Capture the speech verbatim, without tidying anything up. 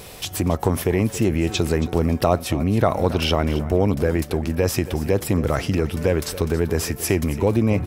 Šcima konferencije Vijeća za implementaciju mira održane u Bonu devetog i desetog decembra hiljadu devetsto devedeset sedme. godine